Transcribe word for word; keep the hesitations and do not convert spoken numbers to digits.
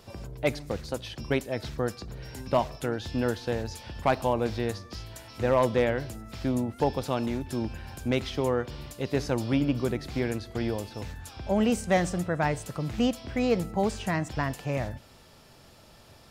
experts, such great experts, doctors, nurses, trichologists. They're all there to focus on you, to make sure it is a really good experience for you also. Only Svensson provides the complete pre- and post-transplant care.